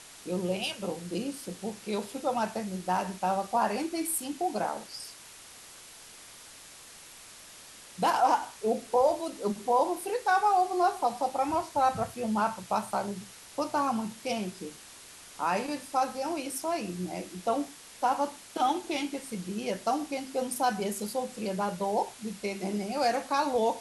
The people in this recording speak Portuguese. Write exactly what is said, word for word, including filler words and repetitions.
Eu lembro disso porque eu fui para a maternidade e estava quarenta e cinco graus. Da- o povo, o povo fritava ovo no asfalto só para mostrar, para filmar, para passar. no- Quando estava muito quente, aí eles faziam isso aí, né? Então, estava tão quente esse dia, tão quente que eu não sabia se eu sofria da dor de ter neném ou era o calor